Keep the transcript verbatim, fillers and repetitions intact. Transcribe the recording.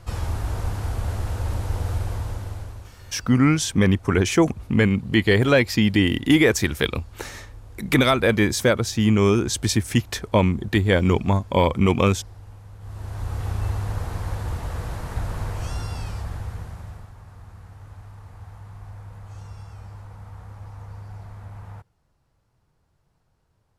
skyldes manipulation, men vi kan heller ikke sige, at det ikke er tilfældet. Generelt er det svært at sige noget specifikt om det her nummer og nummerets.